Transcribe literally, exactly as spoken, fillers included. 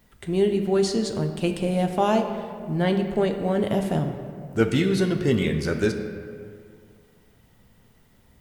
Community Voices on K K F I ninety point one F M. The views and opinions of this